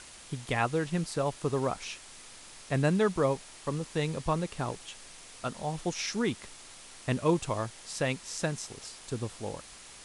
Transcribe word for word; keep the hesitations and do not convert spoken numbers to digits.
he gathered himself for the rush. And then there broke from the thing upon the couch an awful shriek, and Otar sank senseless to the floor.